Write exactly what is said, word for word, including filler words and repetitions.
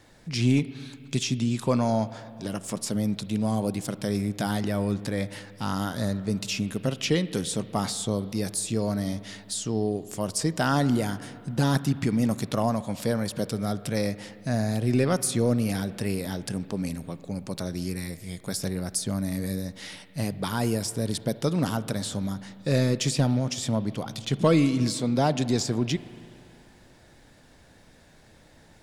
G che ci dicono il rafforzamento di nuovo di Fratelli d'Italia oltre al eh, venticinque per cento, il sorpasso di Azione su Forza Italia, dati più o meno che trovano conferma rispetto ad altre eh, rilevazioni, altri, altri un po' meno. Qualcuno potrà dire che questa rilevazione è, è biased rispetto ad un'altra, insomma eh, ci, siamo, ci siamo abituati. C'è poi il sondaggio di S V G